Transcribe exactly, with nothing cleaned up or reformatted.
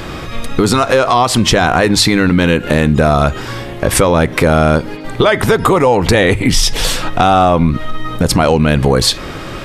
It was an awesome chat. I hadn't seen her in a minute, and uh, I felt like uh, like the good old days. Um, that's my old man voice.